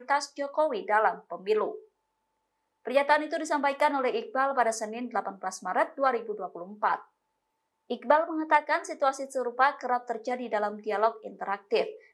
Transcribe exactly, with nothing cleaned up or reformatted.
popularitas Jokowi dalam pemilu. Pernyataan itu disampaikan oleh Iqbal pada Senin delapan belas Maret dua ribu dua puluh empat. Iqbal mengatakan situasi serupa kerap terjadi dalam dialog interaktif